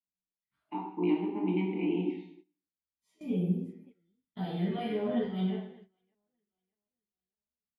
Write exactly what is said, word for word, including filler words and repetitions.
apoyarse también entre ellos. Sí, ahí el mayor, el dueño,